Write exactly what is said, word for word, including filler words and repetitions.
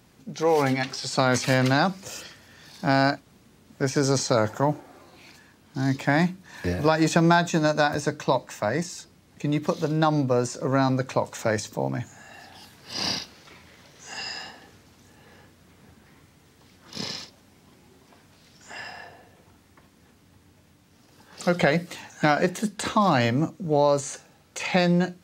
Drawing exercise here now. Uh, this is a circle. OK. Yeah. I'd like you to imagine that that is a clock face. Can you put the numbers around the clock face for me? OK. Now, if the time was ten